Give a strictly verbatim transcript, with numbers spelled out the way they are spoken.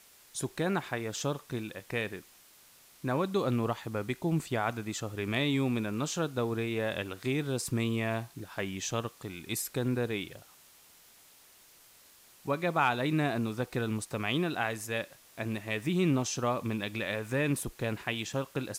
سكان حي شرق الأكارم، نود أن نرحب بكم في عدد شهر مايو من النشرة الدورية الغير رسمية لحي شرق الإسكندرية. وجب علينا أن نذكر المستمعين الأعزاء أن هذه النشرة من أجل آذان سكان حي شرق